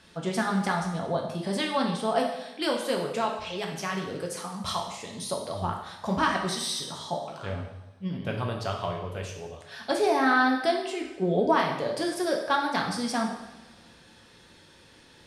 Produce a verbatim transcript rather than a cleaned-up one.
我觉得像他们这样是没有问题。可是如果你说，哎，六岁我就要培养家里有一个长跑选手的话，恐怕还不是时候啦。对啊。嗯，等他们长好以后再说吧。而且啊，根据国外的，就是这个刚刚讲的是像